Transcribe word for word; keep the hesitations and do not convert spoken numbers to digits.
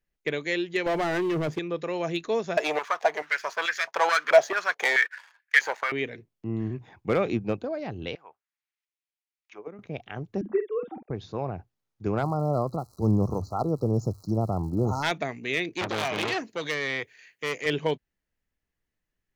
creo que él llevaba años haciendo trovas y cosas, y no fue hasta que empezó a hacer esas trovas graciosas que, que se fue viral. Mm, bueno, y no te vayas lejos. Yo creo que antes de todas esas personas, de una manera u otra, Toño Rosario tenía esa esquina también. Ah, también. Y todavía, porque eh, el hot